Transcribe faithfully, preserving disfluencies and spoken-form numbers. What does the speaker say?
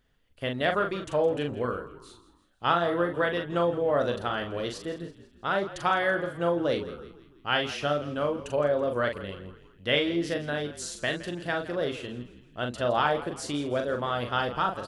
can never be told in words. I regretted no more the time wasted. I tired of no labor. I shunned no toil of reckoning, days and nights spent in calculation, until I could see whether my hypothesis